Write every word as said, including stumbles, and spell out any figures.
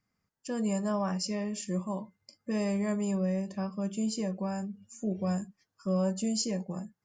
这年的晚些时候被任命为团和军械官副官和军械官。